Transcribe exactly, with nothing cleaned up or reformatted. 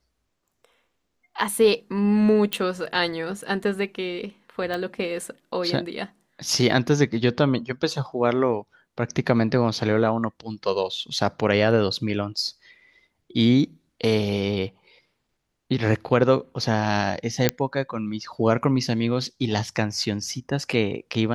Hace muchos años, antes de que fuera lo que es O hoy en sea, día. sí, antes de que yo también, yo empecé a jugarlo prácticamente cuando salió la uno punto dos, o sea, por allá de dos mil once. Y, eh, y recuerdo, o sea, esa época con mis, jugar con mis amigos y las cancioncitas que, que iban